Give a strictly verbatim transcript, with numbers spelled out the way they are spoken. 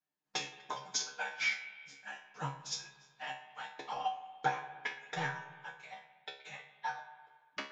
Comes the lunch and promises and went all back down again to get help.